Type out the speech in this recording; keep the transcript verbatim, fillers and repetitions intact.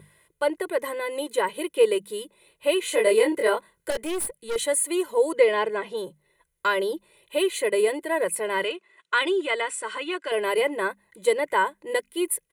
पंतप्रधानांनी जाहीर केले की हे षडयंत्र कधीच यशस्वी होऊ देणार नाही आणि हे षडयंत्र रचणारे आणि याला सहाय्य करणाऱ्यांना जनता नक्कीच